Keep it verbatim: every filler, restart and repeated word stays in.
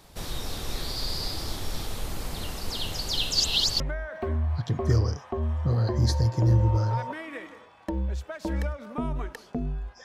I can feel it. All right, he's thanking everybody. I mean it, especially those moments